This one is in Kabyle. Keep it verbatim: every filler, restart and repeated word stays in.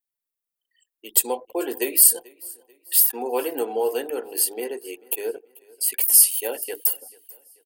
yettmuqul deg-s s tmuɣli n umuḍin ur nezmir ad yekker seg tesga ad t-yeṭṭef.